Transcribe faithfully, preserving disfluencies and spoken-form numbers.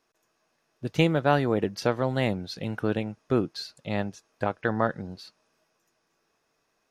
The team evaluated several names including "Boots" and "Doctor Martens".